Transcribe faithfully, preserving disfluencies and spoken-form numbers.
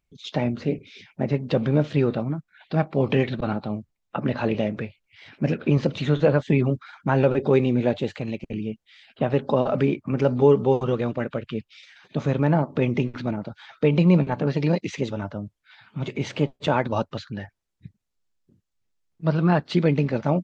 कुछ टाइम से मैं देख जब भी मैं फ्री होता हूँ ना, तो मैं पोर्ट्रेट्स बनाता हूँ अपने खाली टाइम पे। मतलब इन सब चीजों से अगर फ्री हूँ, मान लो अभी कोई नहीं मिला चेस खेलने के लिए, या फिर को- अभी मतलब बोर बोर हो गया हूँ पढ़ पढ़ के, तो फिर मैं ना पेंटिंग्स बनाता हूँ। पेंटिंग नहीं बनाता बेसिकली, मैं स्केच बनाता हूँ। मुझे स्केच आर्ट बहुत पसंद है। मतलब मैं अच्छी पेंटिंग करता हूँ,